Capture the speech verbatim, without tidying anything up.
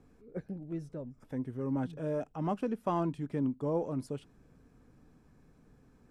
wisdom. Thank you very much. Uh, I'm actually found you can go on social